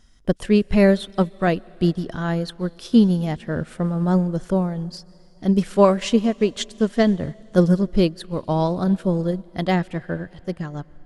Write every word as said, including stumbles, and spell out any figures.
But three pairs of bright, beady eyes were keening at her from among the thorns, and before she had reached the fender, the little pigs were all unfolded and after her at the gallop.